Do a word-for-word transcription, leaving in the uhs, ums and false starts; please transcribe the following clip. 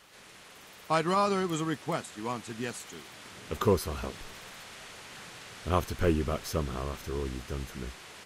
I'd rather it was a request you answered yes to. Of course I'll help. I have to pay you back somehow after all you've done for me.